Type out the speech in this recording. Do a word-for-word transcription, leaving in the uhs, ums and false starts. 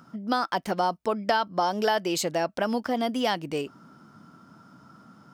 ಪದ್ಮಾ ಅಥವಾ ಪೊಡ್ಡಾ ಬಾಂಗ್ಲಾದೇಶದ ಪ್ರಮುಖ ನದಿಯಾಗಿದೆ.